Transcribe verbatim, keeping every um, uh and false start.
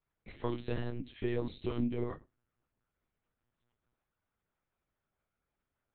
whose hand fails to endure.